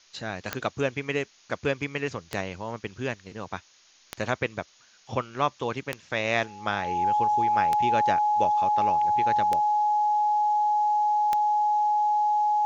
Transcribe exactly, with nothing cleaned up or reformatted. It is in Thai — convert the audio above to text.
ใช่แต่คือกับเพื่อนพี่ไม่ได้กับเพื่อนพี่ไม่ได้สนใจเพราะว่ามันเป็นเพื่อนนึกออกปะแต่ถ้าเป็นแบบคนรอบตัวที่เป็นแฟนใหม่เป็นคนคุยใหม่พี่ก็จะบอกเขาตลอดแล้วพี่ก็จะบอก